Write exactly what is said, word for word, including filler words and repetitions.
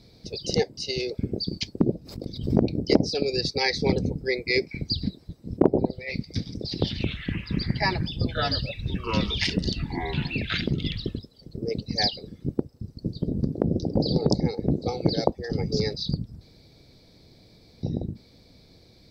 to attempt to get some of this nice, wonderful green goop. I'm going to make kind of a little bit of to make it happen. I'm going to kind of foam it up here in my hands.